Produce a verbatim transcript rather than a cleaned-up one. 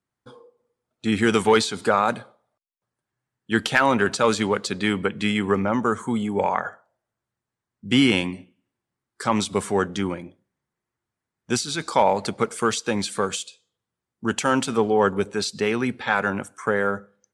Do you hear the voice of God? Your calendar tells you what to do, but do you remember who you are? Being comes before doing. This is a call to put first things first. Return to the Lord with this daily pattern of prayer